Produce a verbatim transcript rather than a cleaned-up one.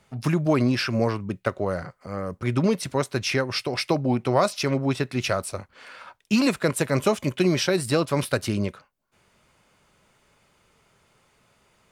В любой нише может быть такое. Э, Придумайте просто, чем, что, что будет у вас, чем вы будете отличаться. Или, в конце концов, никто не мешает сделать вам статейник.